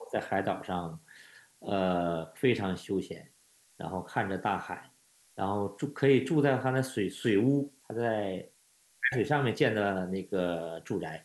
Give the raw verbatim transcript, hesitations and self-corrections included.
在海岛上，呃，非常休闲，然后看着大海，然后住可以住在它的水水屋，它在海水上面建的那个住宅，